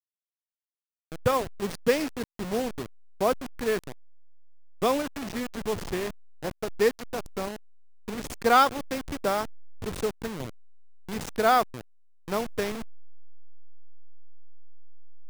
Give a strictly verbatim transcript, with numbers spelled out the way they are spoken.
Então, os bens desse mundo, podem crer, vão exigir de você essa dedicação que o escravo tem que dar para o seu senhor. O escravo não tem